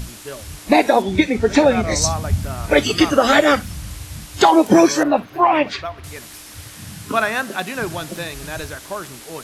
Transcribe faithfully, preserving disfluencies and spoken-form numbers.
Mad Dog will get me for telling you this. Like but if you get to the hideout, don't approach from the front. But I am, I do know one thing, and that is our car's in oil.